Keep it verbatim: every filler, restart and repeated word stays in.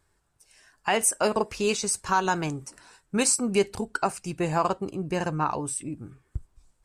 Als Europäisches Parlament müssen wir Druck auf die Behörden in Birma ausüben.